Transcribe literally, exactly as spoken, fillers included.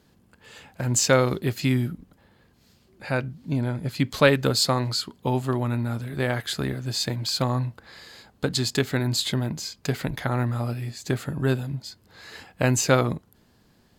And so if you had, you know, if you played those songs over one another, they actually are the same song, but just different instruments, different counter melodies, different rhythms. And so